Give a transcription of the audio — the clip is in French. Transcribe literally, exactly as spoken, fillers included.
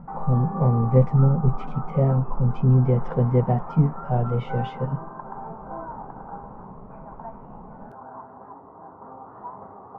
comme un vêtement utilitaire continue d'être débattu par les chercheurs.